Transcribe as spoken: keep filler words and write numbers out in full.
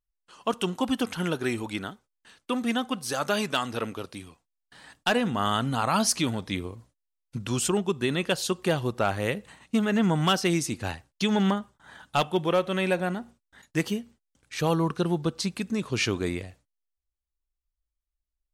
और तुमको भी तो ठंड लग रही होगी ना, तुम भी ना कुछ ज्यादा ही दान धर्म करती हो। अरे मां, नाराज क्यों होती हो? दूसरों को देने का सुख क्या होता है ये मैंने मम्मा से ही सीखा है। क्यों मम्मा, आपको बुरा तो नहीं लगा ना? देखिए शॉल ओढ़कर वो बच्ची कितनी खुश हो गई है।